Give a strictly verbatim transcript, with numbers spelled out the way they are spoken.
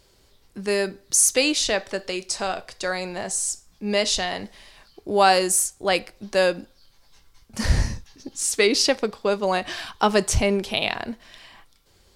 the spaceship that they took during this mission was like the spaceship equivalent of a tin can.